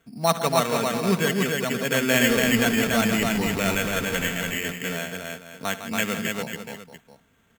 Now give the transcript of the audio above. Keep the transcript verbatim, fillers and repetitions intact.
Matkan varrella uusia kiltejä, mutta edelleen niin jotain niin puolella. Like never before.